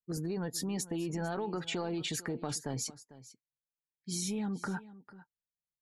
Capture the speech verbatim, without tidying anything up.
сдвинуть с места единорога в человеческой ипостаси. «Земка!»